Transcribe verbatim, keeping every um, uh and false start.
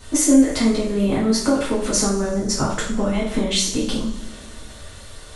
Listened attentively and was thoughtful for some moments after the boy had finished speaking.